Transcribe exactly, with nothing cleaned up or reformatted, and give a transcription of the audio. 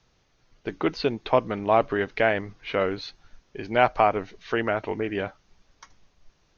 The Goodson-Todman Library of Game shows is now part of Fremantle Media.